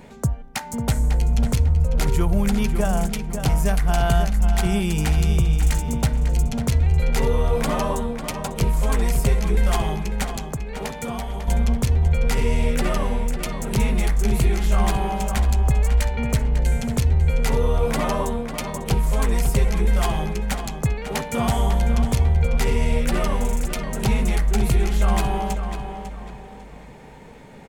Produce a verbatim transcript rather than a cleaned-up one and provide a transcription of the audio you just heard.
وجهونيكا Isaha. Oh oh, il faut laisser du temps au temps. Et non, rien n'est plus urgent. Oh oh, il faut laisser du temps au temps. Et non, rien n'est plus urgent.